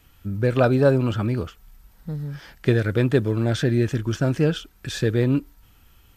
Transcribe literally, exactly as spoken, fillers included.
ver la vida de unos amigos, uh-huh. que de repente, por una serie de circunstancias, se ven